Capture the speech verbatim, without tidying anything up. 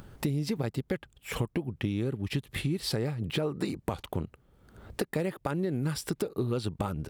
تہنٛزِ وتہِ پیٹھ ژھۄٹُک ڈھیر وچھتھ پھیرۍ سیاح جلدی پتھ کُن تہٕ کریکھ پننہ نستہٕ تہٕ ٲس بنٛد۔